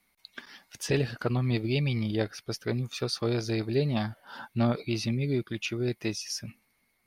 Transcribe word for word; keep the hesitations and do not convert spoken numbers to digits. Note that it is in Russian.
В целях экономии времени я распространю все свое заявление, но резюмирую ключевые тезисы.